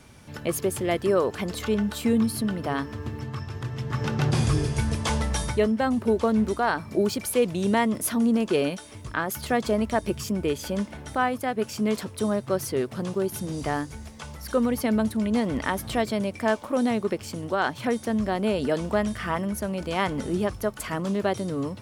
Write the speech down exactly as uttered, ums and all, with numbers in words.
에스비에스 라디오 간추린 주요 뉴스입니다. 연방보건부가 오십 세 미만 성인에게 아스트라제네카 백신 대신 파이자 백신을 접종할 것을 권고했습니다. 스콧 모리스 연방총리는 아스트라제네카 코로나십구 백신과 혈전 간의 연관 가능성에 대한 의학적 자문을 받은 후